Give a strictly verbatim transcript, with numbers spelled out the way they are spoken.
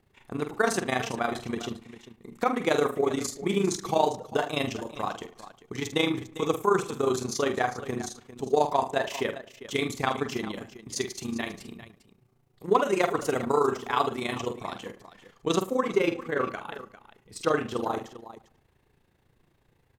and the Progressive National Baptist Convention come together for these meetings called the Angela Project, which is named for the first of those enslaved Africans to walk off that ship, Jamestown, Virginia, in sixteen nineteen. One of the efforts that emerged out of the Angela Project was a forty-day prayer guide. It started July